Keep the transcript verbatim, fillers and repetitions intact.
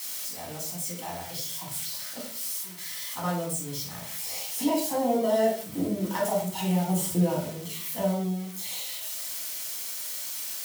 Ja, das passiert leider echt oft. Aber ansonsten nicht, nein. Vielleicht fangen wir mal einfach ein paar Jahre früher an. Ähm,